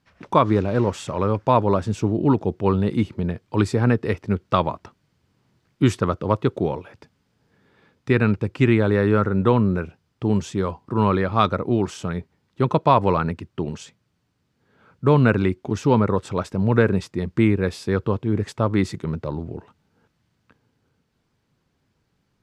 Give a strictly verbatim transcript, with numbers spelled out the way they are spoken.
Kuka vielä elossa oleva paavolaisen suvun ulkopuolinen ihminen olisi hänet ehtinyt tavata? Ystävät ovat jo kuolleet. Tiedän, että kirjailija Jörn Donner tunsi jo runoilija Hagar Olssonin, jonka paavolainenkin tunsi. Donner liikkui suomenruotsalaisten modernistien piireissä jo tuhatyhdeksänsataaviisikymmentäluvulla.